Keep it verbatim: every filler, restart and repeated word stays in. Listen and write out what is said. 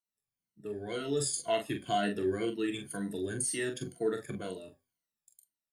The Royalists occupied the road leading from Valencia to Porto Cabello.